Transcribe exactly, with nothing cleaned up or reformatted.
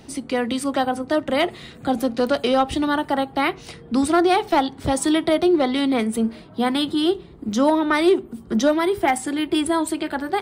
Securities को क्या कर सकते हो, ट्रेड कर सकते हो। तो ए ऑप्शन हमारा करेक्ट है। दूसरा दिया है फैसिलिटेटिंग वैल्यू इनहेंसिंग, यानी कि जो हमारी जो हमारी फैसिलिटीज है उसे क्या करता था,